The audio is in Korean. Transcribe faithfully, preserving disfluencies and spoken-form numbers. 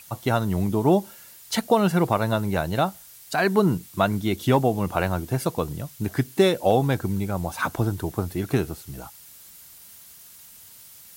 받게 하는 용도로 채권을 새로 발행하는 게 아니라 짧은 만기의 기업어음을 발행하기도 했었거든요. 근데 그때 어음의 금리가 뭐 사 퍼센트, 오 퍼센트 이렇게 됐었습니다.